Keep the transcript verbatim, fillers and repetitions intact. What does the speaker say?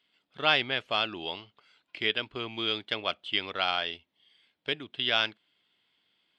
ไร่แม่ฟ้าหลวงเขตอำเภอเมืองจังหวัดเชียงรายเป็นอุทยาน